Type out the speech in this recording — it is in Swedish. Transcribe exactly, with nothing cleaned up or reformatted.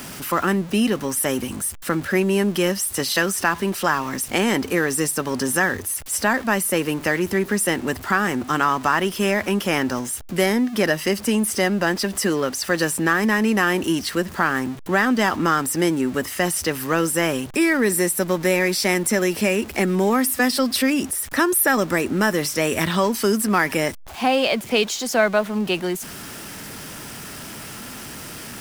for unbeatable savings. From premium gifts to show-stopping flowers and irresistible desserts. Start by saving thirty-three percent with Prime on all body care and candles. Then get a fifteen-stem bunch of tulips for just nine ninety-nine each with Prime. Round out Mom's menu with festive rosé, irresistible berry chantilly cake, and more special treats. Come celebrate Mother's Day at Whole Foods Market. Hey, it's Paige DeSorbo from Giggly's.